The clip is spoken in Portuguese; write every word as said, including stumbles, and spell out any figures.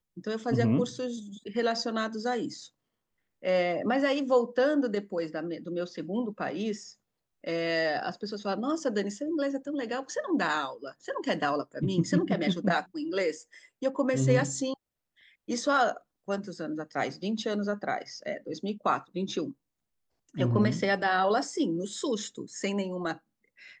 Então, eu fazia uhum. cursos relacionados a isso. É, mas aí, voltando depois da, do meu segundo país, é, as pessoas falam, nossa, Dani, seu inglês é tão legal, por que você não dá aula? Você não quer dar aula para mim? Você não quer me ajudar com o inglês? E eu comecei uhum. assim. Isso há quantos anos atrás? vinte anos atrás. É, dois mil e quatro, vinte e um. Eu uhum. comecei a dar aula assim, no susto, sem nenhuma